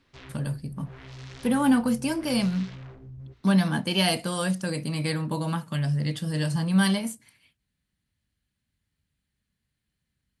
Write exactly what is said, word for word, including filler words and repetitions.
Lógico. Pero bueno, cuestión que, bueno, en materia de todo esto que tiene que ver un poco más con los derechos de los animales,